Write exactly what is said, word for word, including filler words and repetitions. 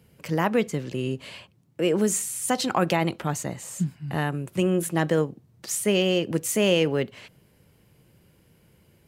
collaboratively, it was such an organic process. Mm-hmm. Um, things Nabil say would say would